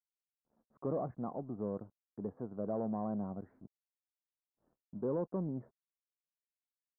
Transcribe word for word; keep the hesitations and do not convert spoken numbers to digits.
skoro až na obzor, kde se zvedalo malé návrší. Bylo to místo